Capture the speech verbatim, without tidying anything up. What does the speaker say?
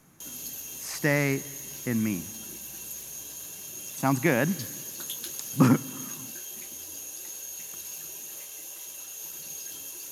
Stay in me. Sounds good.